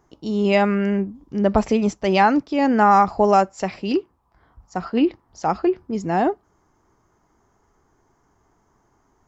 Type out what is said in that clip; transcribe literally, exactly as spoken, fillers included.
И на последней стоянке на Холат Сахиль, Сахиль, Сахиль, не знаю.